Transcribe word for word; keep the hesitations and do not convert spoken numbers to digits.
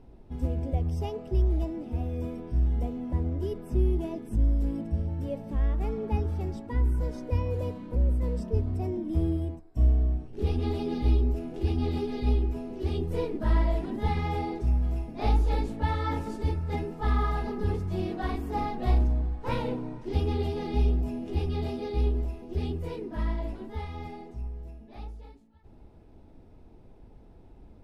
Die Glöckchen klingen hell, wenn man die Zügel zieht. Wir fahren welchen Spaß so schnell mit unserem Schlittenlied. Klingelingeling, klingelingeling, klingt in Wald und Welt. Welchen Spaß Schlitten fahren durch die weiße Welt. Hey, klingelingeling, klingelingeling, klingt in Wald und Welt.